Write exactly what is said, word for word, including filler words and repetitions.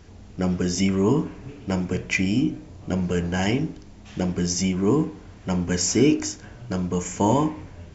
Number Zero, Number three, Number nine, Number Zero, Number six, Number four